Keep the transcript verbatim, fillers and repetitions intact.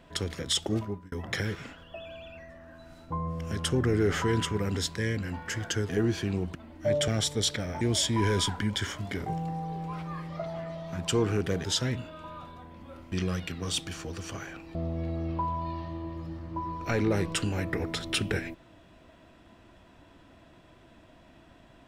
thought that school would be okay. I told her her friends would understand and treat her, everything will be. I trust this guy. He'll see her as a beautiful girl. I told her that it's the same. Be like it was before the fire. I lied to my daughter today.